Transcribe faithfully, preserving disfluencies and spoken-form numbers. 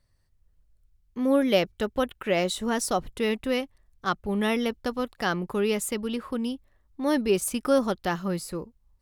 মোৰ লেপটপত ক্ৰেশ্ব হোৱা ছফ্টৱেৰটোৱে আপোনাৰ লেপটপত কাম কৰি আছে বুলি শুনি মই বেছিকৈ হতাশ হৈছোঁ।